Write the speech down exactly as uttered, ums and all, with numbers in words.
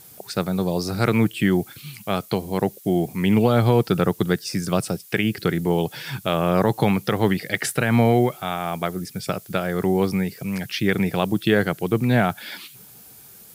sa venoval zhrnutiu toho roku minulého, teda roku dvetisícdvadsaťtri, ktorý bol rokom trhových extrémov a bavili sme sa teda aj o rôznych čiernych labutiach a podobne a